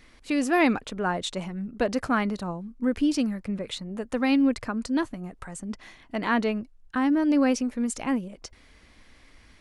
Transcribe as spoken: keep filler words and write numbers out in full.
She was very much obliged to him, but declined it all, repeating her conviction that the rain would come to nothing at present, and adding, "I am only waiting for Mister Elliot."